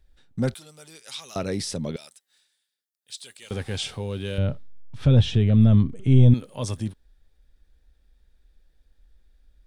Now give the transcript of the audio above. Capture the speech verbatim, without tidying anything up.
Mert különben ő halálra isze magát. És tök érdekes, hogy a feleségem nem, én az a típus,